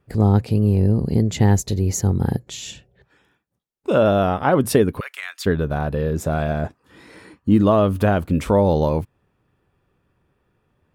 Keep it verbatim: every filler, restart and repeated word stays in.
clocking you in chastity so much? Uh, I would say the quick answer to that is uh, you love to have control over